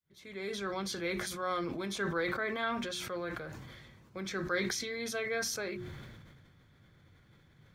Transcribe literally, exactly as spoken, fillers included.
two days or once a day because we're on winter break right now, just for like a winter break series, I guess. That